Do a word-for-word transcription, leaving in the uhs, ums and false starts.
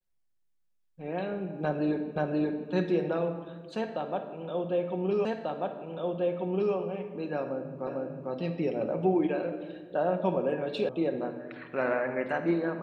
Thế làm gì được làm gì được thêm tiền đâu. Sếp toàn bắt o tê không lương, sếp toàn bắt o tê không lương ấy, bây giờ mà vào mà vào thêm tiền là đã vui, đã đã không ở đây nói chuyện tiền mà là người ta đi